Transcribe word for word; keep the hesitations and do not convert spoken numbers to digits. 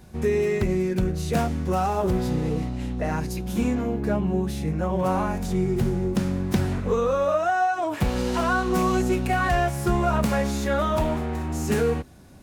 Inteiro te aplaude, é arte que nunca murcha e não arde. Oh, a música é sua paixão, seu